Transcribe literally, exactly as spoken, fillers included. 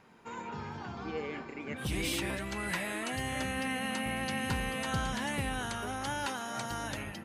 ये शर्म है